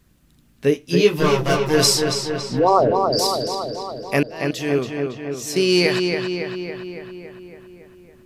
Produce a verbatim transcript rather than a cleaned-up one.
the evil that this was, and, and to see